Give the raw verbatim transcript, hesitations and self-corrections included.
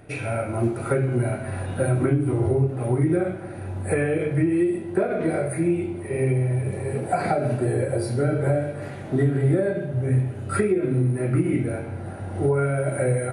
منطقتنا منذ عهود طويلة بترجع في أحد أسبابها لغياب قيم نبيلة و